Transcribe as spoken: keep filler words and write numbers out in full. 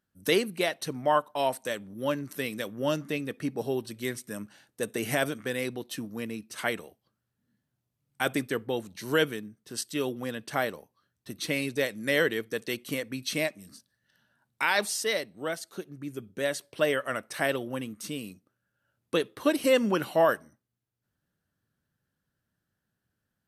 They've got to mark off that one thing, that one thing that people hold against them, that they haven't been able to win a title. I think they're both driven to still win a title, to change that narrative that they can't be champions. I've said Russ couldn't be the best player on a title-winning team, but put him with Harden.